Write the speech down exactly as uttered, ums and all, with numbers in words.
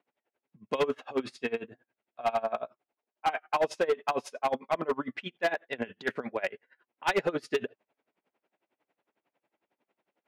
both hosted. Uh, I, I'll say I'll, I'll I'm going to repeat that in a different way. I hosted